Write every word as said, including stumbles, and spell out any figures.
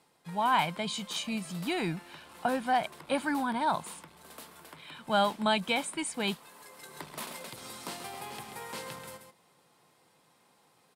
why they should choose you over everyone else. Well, my guest this week